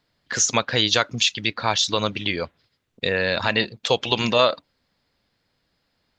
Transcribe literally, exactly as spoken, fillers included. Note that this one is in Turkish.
kısma kayacakmış gibi karşılanabiliyor. Ee, hani toplumda